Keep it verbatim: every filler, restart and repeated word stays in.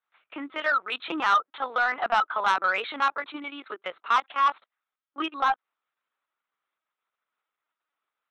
Consider reaching out to learn about collaboration opportunities with this podcast. We'd love